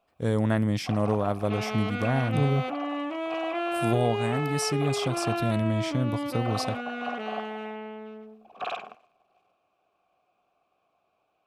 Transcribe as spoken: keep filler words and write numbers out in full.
اون انیمیشن ها رو اولاش میدیدن، واقعا یه سری از شخصیت انیمیشن به خاطر وسعت